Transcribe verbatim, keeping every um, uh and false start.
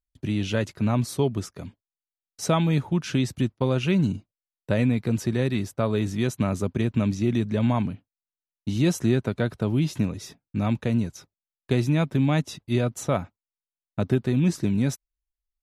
приезжать к нам с обыском. Самые худшие из предположений: тайной канцелярии стало известно о запретном зелье для мамы. Если это как-то выяснилось, нам конец. Казнят и мать, и отца. От этой мысли мне